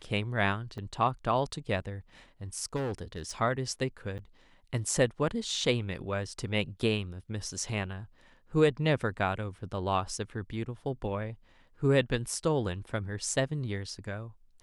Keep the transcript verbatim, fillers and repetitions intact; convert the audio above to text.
came round and talked all together, and scolded as hard as they could, and said what a shame it was to make game of Missus Hannah, who had never got over the loss of her beautiful boy, who had been stolen from her seven years ago.